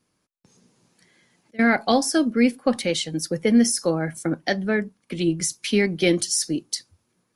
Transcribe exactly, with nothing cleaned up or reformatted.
There are also brief quotations within the score from Edvard Grieg's Peer Gynt suite.